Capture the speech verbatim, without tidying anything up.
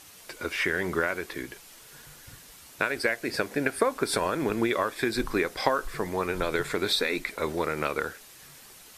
of sharing gratitude. Not exactly something to focus on when we are physically apart from one another for the sake of one another.